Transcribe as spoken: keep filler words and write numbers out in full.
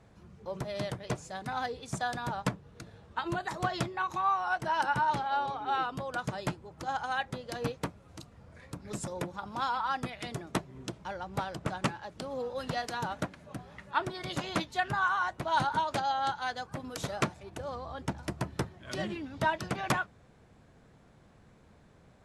ومير إسانا إسانا أمدح وين قادا مولا خيقو كادقاي مسوها مانعن على مالكنا أدوه يدا أميري جنات باغا أدكم مشاهدون